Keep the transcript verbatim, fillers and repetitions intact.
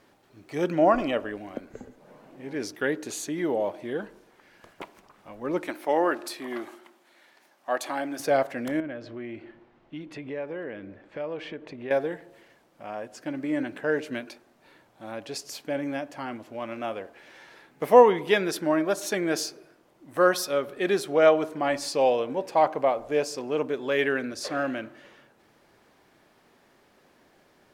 Good morning, everyone. It is great to see you all here. Uh, we're looking forward to our time this afternoon as we eat together and fellowship together. Uh, it's going to be an encouragement, uh, just spending that time with one another. Before we begin this morning, let's sing this verse of "It is well with my soul," and we'll talk about this a little bit later in the sermon.